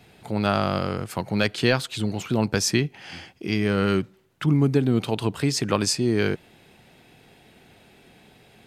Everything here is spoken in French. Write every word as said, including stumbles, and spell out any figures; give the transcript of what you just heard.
qu'on a, enfin, qu'on acquiert, ce qu'ils ont construit dans le passé. Et euh, tout le modèle de notre entreprise, c'est de leur laisser... Euh,